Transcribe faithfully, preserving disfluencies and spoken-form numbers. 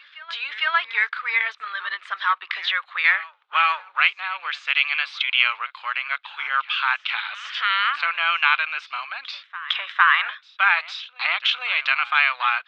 Do you feel like your career has been limited somehow because you're queer? Well, right now we're sitting in a studio recording a queer podcast. Mm-hmm. So no, not in this moment. Okay, fine. But I actually identify a lot